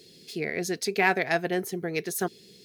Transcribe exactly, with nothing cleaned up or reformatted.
here? Is it to gather evidence and bring it to some